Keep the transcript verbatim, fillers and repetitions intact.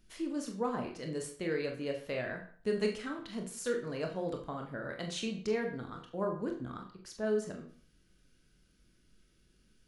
If he was right in this theory of the affair, then the Count had certainly a hold upon her, and she dared not, or would not, expose him.